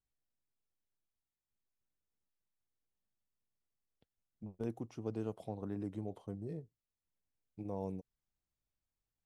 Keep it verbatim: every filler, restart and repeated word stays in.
Bah, écoute, tu vas déjà prendre les légumes en premier. Non, non.